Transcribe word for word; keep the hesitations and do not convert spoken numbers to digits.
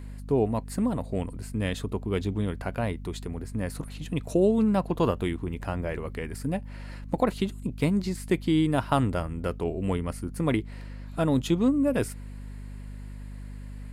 と、まあ、妻の方のですね所得が自分より高いとしてもですね、それは非常に幸運なことだというふうに考えるわけですね。まあ、これは非常に現実的な判断だと思います。つまりあの自分がですね